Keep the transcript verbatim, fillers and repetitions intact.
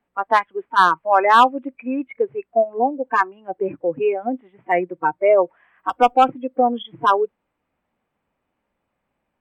Boa tarde, Gustavo. Olha, alvo de críticas e com um longo caminho a percorrer antes de sair do papel, a proposta de planos de saúde